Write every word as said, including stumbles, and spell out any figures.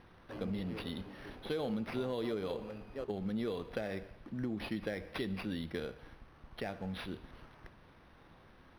这个面积，所以我们之后又有我们又有在陆续在建置一个加工室。